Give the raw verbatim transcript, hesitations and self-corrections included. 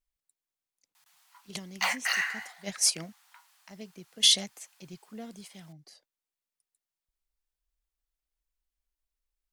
Il en existe quatre versions, avec des pochettes et des couleurs différentes.